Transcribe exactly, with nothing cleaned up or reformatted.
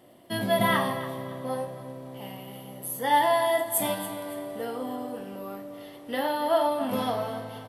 But I won't hesitate no more, no more.